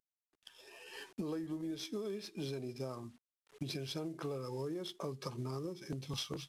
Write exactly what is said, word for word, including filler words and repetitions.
La il·luminació és zenital, mitjançant claraboies alternades entre els seus